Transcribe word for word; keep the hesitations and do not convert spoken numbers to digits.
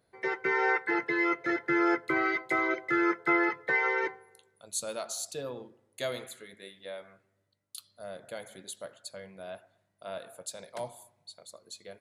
And so that's still going through the um, uh, going through the spectral tone there. Uh, if I turn it off, it sounds like this again.